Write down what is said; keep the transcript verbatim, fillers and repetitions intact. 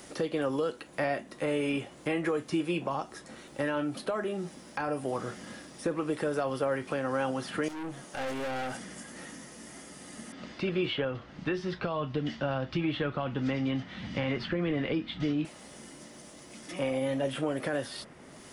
taking a look at a Android T V box, and I'm starting out of order simply because I was already playing around with streaming a uh, T V show. This is called a uh, T V show called Dominion, and it's streaming in H D, and I just wanted to kind of